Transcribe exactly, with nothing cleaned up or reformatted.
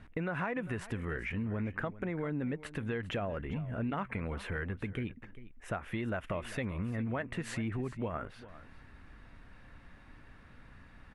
In the height of this diversion, when the company were in the midst of their jollity, a knocking was heard at the gate. Safie left off singing and went to see who it was.